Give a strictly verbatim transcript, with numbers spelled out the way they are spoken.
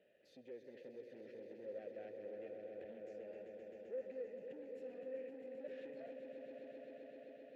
C J's gonna come with me, he's gonna give me a ride back, and we're getting pizza. We're getting pizza, baby!